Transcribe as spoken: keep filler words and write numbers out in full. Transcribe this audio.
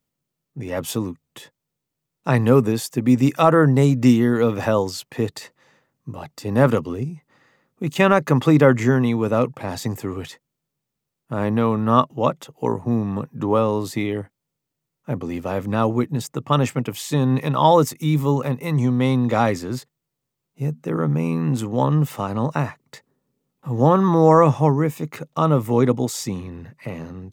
the absolute. I know this to be the utter nadir of hell's pit, but inevitably, we cannot complete our journey without passing through it. I know not what or whom dwells here. I believe I have now witnessed the punishment of sin in all its evil and inhumane guises, yet there remains one final act, one more horrific, unavoidable scene, and